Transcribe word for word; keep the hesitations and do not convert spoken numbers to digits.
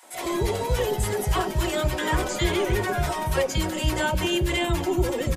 Sunt fac cu ea-mi place, face că-i da de-i prea mult.